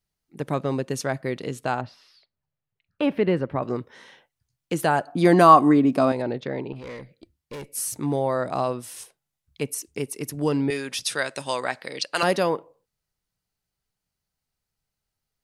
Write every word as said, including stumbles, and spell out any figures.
the problem with this record is that, if it is a problem, is that you're not really going on a journey here. It's more of, it's it's it's one mood throughout the whole record. And I don't,